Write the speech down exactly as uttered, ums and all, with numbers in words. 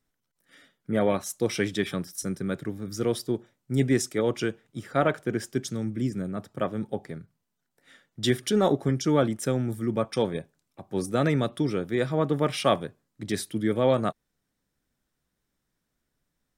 Miała sto sześćdziesiąt centymetrów wzrostu, niebieskie oczy i charakterystyczną bliznę nad prawym okiem. Dziewczyna ukończyła liceum w Lubaczowie, a po zdanej maturze wyjechała do Warszawy, gdzie studiowała na